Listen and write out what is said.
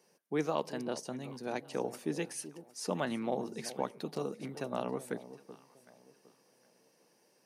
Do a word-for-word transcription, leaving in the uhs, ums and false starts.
Without understanding the actual physics, some animals exploit total internal reflection.